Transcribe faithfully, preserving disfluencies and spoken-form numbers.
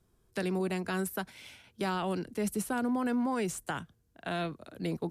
muiden kanssa ja on tietysti saanut monenmoista äh, niin kuin